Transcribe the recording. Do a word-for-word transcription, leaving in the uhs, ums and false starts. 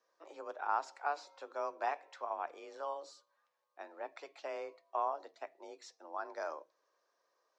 he would ask us to go back to our easels and replicate all the techniques in one go.